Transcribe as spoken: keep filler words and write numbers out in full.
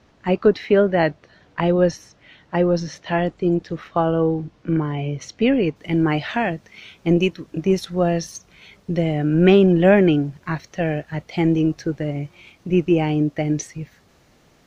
I could feel that I was I was starting to follow my spirit and my heart, and it, this was the main learning after attending to the D D I intensive.